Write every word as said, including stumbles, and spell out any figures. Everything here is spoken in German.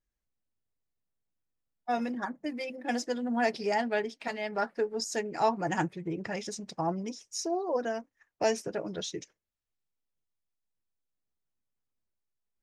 Aber mit Handbewegen, könntest du mir das nochmal erklären, weil ich kann ja im Wachbewusstsein auch meine Hand bewegen. Kann ich das im Traum nicht so oder was ist da der Unterschied?